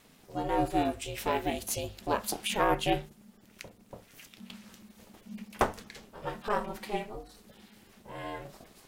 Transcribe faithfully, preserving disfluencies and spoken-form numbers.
Lenovo G five eighty laptop charger, and my pile of cables. Um,